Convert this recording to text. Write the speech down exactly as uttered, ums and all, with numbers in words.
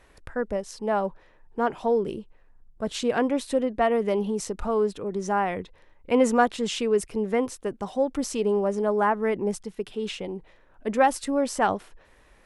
purpose, no, not wholly, but she understood it better than he supposed or desired, inasmuch as she was convinced that the whole proceeding was an elaborate mystification, addressed to herself,